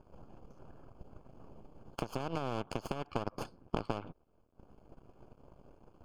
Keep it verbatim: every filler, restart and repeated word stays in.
Que sea, la, que sea cuarto, mejor.